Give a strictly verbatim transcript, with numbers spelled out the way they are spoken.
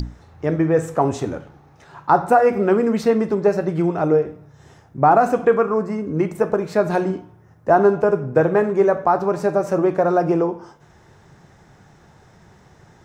M B B S counsellor. आजचा एक नवीन विषय मी तुमच्यासाठी घेऊन आलो आहे. बारा सप्टेंबर रोजी नीटची परीक्षा झाली. त्यानंतर दरम्यान गेल्या पाच वर्षाचा सर्वे करायला गेलो.